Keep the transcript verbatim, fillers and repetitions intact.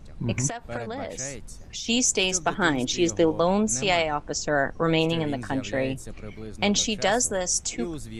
except for Liz. She stays behind. She's the lone C I A officer remaining in the country, and she does this to